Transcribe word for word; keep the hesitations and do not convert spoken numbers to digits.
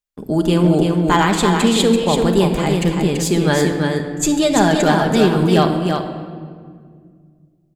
五点五法拉盛之声广播电台整点新闻。今天的主要内容有：